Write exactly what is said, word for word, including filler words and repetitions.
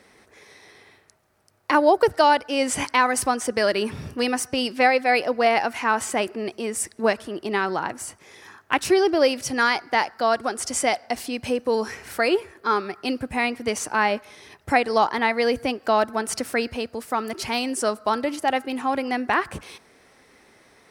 Our walk with God is our responsibility. We must be very, very aware of how Satan is working in our lives. I truly believe tonight that God wants to set a few people free. Um, in preparing for this, I prayed a lot, and I really think God wants to free people from the chains of bondage that have been holding them back.